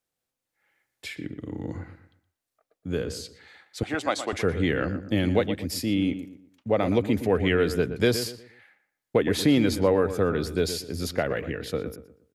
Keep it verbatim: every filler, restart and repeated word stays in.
to this. So here's my switcher here, and what you can see, what I'm looking for here is that this, what you're seeing this lower third is this is this guy right here. So it's,